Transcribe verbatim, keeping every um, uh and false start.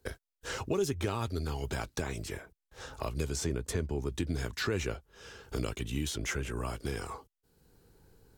What does a gardener know about danger? I've never seen a temple that didn't have treasure, and I could use some treasure right now.